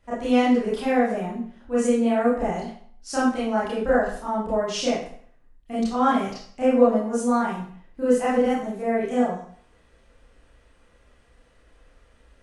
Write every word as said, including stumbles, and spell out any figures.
At the end of the caravan was a narrow bed, something like a berth on board ship, and on it a woman was lying, who was evidently very ill.